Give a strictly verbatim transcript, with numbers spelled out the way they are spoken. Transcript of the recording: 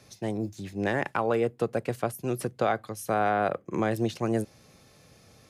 není divné, ale je to také fascinujúce to, ako sa moje zmýšľanie